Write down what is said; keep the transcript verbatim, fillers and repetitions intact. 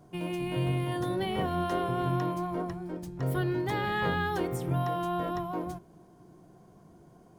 For now it's raw.